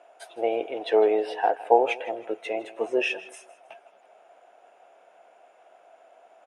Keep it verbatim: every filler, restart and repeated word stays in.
Knee injuries had forced him to change positions.